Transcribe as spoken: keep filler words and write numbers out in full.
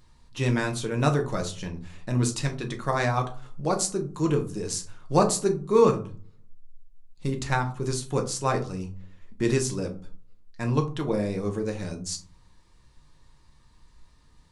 Jim answered another question and was tempted to cry out, "What's the good of this? What's the good?" He tapped with his foot slightly, bit his lip, and looked away over the heads.